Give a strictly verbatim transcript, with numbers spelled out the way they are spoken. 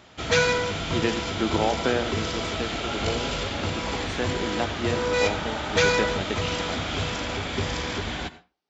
Il est le grand-père de Geoffrey Chaudemont de Courcelles et l'arrière-grand-oncle de Bernadette Chirac.